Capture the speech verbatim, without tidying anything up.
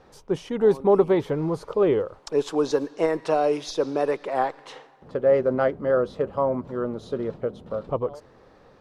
The shooter's motivation was clear. This was an anti-Semitic act. Today, the nightmare has hit home here in the city of Pittsburgh. Public